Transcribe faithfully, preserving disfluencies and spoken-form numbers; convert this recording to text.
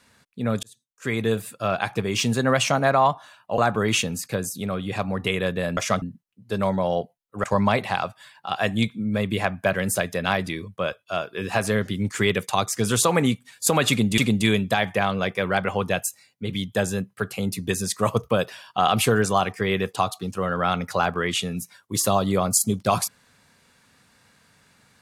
you know, just creative uh, activations in a restaurant at all, collaborations, because, you know, you have more data than restaurant, the normal restaurant might have. Uh, and you maybe have better insight than I do, but uh, has there been creative talks? Because there's so many, so much you can do, you can do and dive down like a rabbit hole that's maybe doesn't pertain to business growth, but uh, I'm sure there's a lot of creative talks being thrown around and collaborations. We saw you on Snoop Dogg's